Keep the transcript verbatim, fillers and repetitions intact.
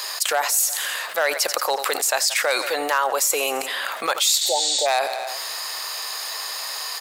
stress, very typical princess trope, and now we're seeing much stronger